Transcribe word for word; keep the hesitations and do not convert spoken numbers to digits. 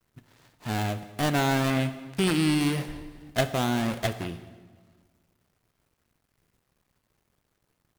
have N I, P E, F I, F E.